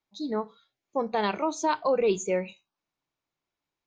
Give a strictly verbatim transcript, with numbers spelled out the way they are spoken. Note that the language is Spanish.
Fontana Rosa o Racer.